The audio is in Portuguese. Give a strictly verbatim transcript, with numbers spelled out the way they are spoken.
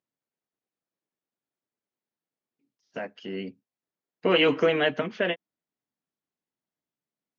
Saquei. Pô, e o clima é tão diferente.